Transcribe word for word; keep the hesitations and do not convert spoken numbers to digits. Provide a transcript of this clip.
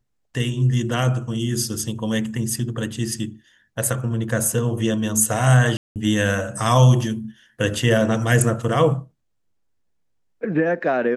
tem lidado com isso? Assim, como é que tem sido para ti esse- essa comunicação via mensagem, via áudio, para ti é na- mais natural? Pois é, cara.